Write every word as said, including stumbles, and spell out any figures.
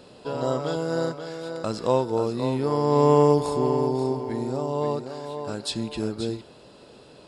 نمه از آقایی و خوبیات هرچی که بگی